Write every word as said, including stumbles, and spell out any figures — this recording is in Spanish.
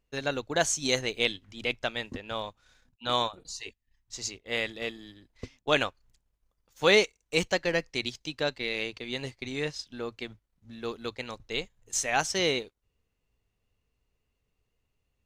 de la locura sí es de él, directamente, no, no, sí, sí, sí, el, el, bueno, fue esta característica que, que bien describes lo que, lo, lo que noté, se hace,